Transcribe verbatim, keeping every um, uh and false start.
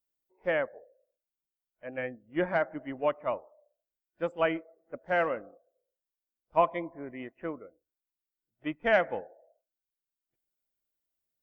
careful. And then you have to be watch out. Just like the parents talking to the children. Be careful.